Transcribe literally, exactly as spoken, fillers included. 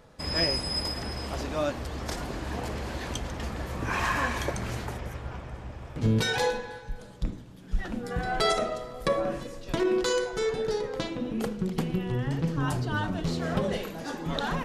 Hey, how's it going?